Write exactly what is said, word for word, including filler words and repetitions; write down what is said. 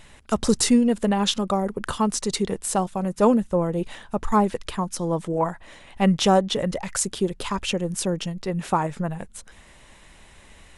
A platoon of the National Guard would constitute itself on its own authority a private council of war, and judge and execute a captured insurgent in five minutes.